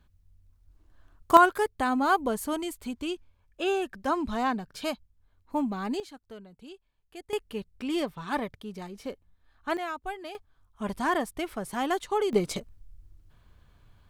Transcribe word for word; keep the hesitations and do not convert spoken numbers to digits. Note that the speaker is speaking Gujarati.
કોલકાતામાં બસોની સ્થિતિ એકદમ ભયાનક છે! હું માની શકતો નથી કે તે કેટલીય વાર અટકી જાય છે અને આપણને અડધા રસ્તે ફસાયેલા છોડી દે છે.